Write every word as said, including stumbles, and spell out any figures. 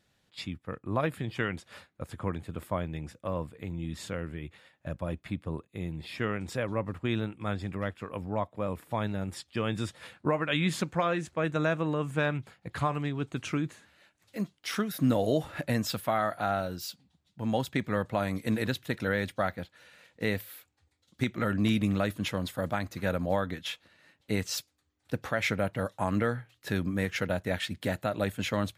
cheaper life insurance. That's according to the findings of a new survey uh, by People Insurance. Uh, Robert Whelan, Managing Director of Rockwell Finance, joins us. Robert, are you surprised by the level of um, economy with the truth? In truth, no, insofar as when most people are applying in, in this particular age bracket, if people are needing life insurance for a bank to get a mortgage, it's the pressure that they're under to make sure that they actually get that life insurance,